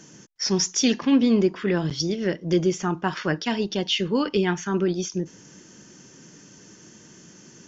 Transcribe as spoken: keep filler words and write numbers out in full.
Son style combine des couleurs vives, des dessins parfois caricaturaux et un symbolisme.